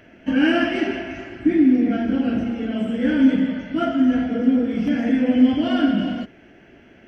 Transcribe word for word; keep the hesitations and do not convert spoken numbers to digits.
فائد في المبادرة إلى صيام قبل حلول شهر رمضان.